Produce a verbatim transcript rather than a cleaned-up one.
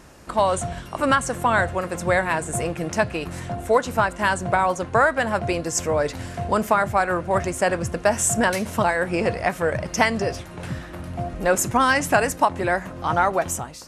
Cause of a massive fire at one of its warehouses in Kentucky. forty-five thousand barrels of bourbon have been destroyed. One firefighter reportedly said it was the best smelling fire he had ever attended. No surprise, that is popular on our website.